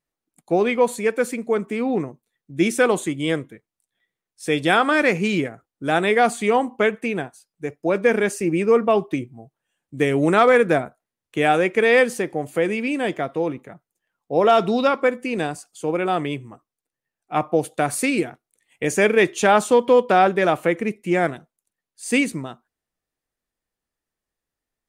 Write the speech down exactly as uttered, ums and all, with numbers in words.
Código setecientos cincuenta y uno, dice lo siguiente: se llama herejía la negación pertinaz, después de recibido el bautismo, de una verdad que ha de creerse con fe divina y católica, o la duda pertinaz sobre la misma. Apostasía es el rechazo total de la fe cristiana. Cisma